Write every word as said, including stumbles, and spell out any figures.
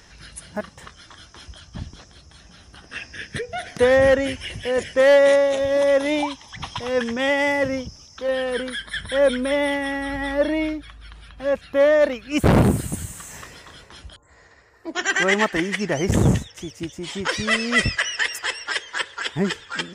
तेरी ए तेरी ए मेरी तेरी ए मेरी ए तेरी इस कोई मत easy dah is ci ci ci ci ci